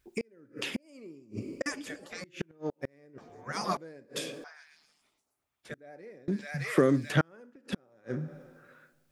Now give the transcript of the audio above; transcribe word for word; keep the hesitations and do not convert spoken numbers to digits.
entertaining, educational, and relevant. To that end, from time to time,